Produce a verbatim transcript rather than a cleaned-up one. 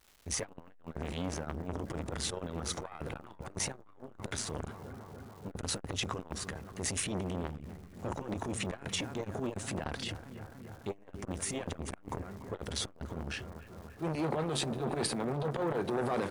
Pensiamo non è una divisa, un gruppo di persone, una squadra, no, pensiamo a una persona, una persona che ci conosca, che si fidi di noi, qualcuno di cui fidarci e a cui affidarci. E nella polizia Gianfranco quella persona la conosce. Quindi io quando ho sentito questo mi è venuta paura e dove vado